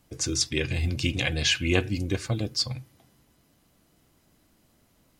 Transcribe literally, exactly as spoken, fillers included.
Es wäre hingegen eine schwerwiegende Verletzung.